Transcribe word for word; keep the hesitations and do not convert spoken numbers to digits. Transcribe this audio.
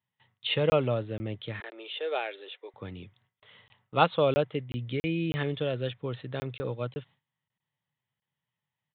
چرا لازمه که همیشه ورزش بکنیم و سوالات دیگه‌ای همینطور ازش پرسیدم که اوقات